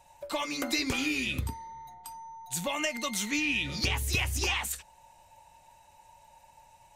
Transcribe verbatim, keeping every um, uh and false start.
Komin dymi! Dzwonek do drzwi! Yes, yes, yes!